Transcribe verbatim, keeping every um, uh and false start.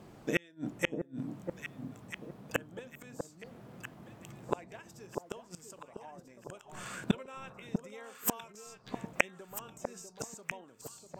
And and, and, and Memphis, like that's just those are some of the hard names. But number nine is De'Aaron Fox and Domantas Sabonis.